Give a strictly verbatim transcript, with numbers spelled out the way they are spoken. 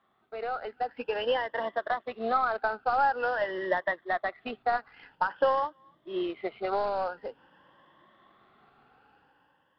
pero el taxi que venía detrás de esta Traffic no alcanzó a verlo, el, la, la taxista pasó y se llevó... Se,